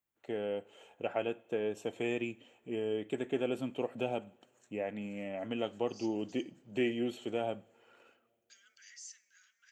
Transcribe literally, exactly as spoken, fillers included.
آه، رحلات آه، سفاري. آه، كده كده لازم تروح دهب، يعني اعمل لك برضو دي, دي يوز في دهب.